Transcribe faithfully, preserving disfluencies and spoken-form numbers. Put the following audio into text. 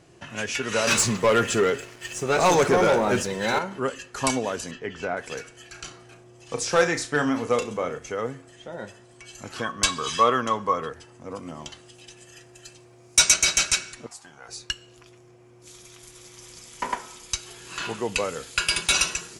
And I should have added some butter to it. So that's oh, look caramelizing, at that. yeah? Right, caramelizing, exactly. Let's try the experiment without the butter, shall we? Sure. I can't remember. Butter, no butter. I don't know. Let's do this. We'll go butter.